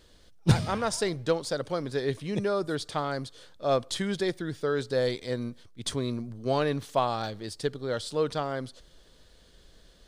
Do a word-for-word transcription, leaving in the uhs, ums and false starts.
I, I'm not saying don't set appointments. If you know there's times of Tuesday through Thursday in between one and five is typically our slow times.